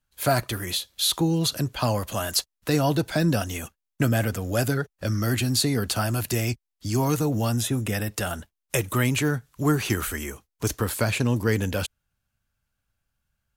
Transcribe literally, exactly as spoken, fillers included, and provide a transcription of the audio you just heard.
Factories, schools, and power plants, they all depend on you. No matter the weather, emergency, or time of day, you're the ones who get it done. At Grainger, we're here for you with professional-grade industrial